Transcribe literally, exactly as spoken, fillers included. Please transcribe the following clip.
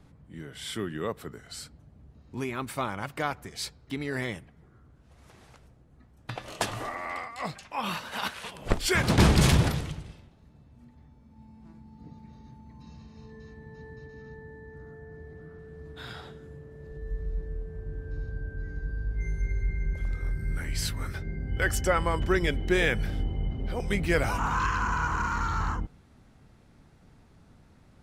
You're sure you're up for this? Lee, I'm fine. I've got this. Give me your hand. Uh, oh, shit! Nice one. Next time I'm bringing Ben. Help me get out.